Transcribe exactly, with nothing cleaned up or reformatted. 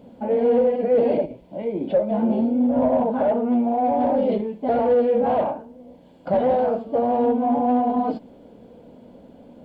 조명인도 하루모 일자리가 그랬소모